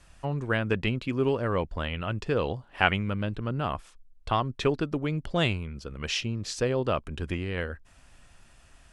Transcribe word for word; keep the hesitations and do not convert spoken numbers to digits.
Around ran the dainty little aeroplane until, having momentum enough, Tom tilted the wing planes and the machine sailed up into the air.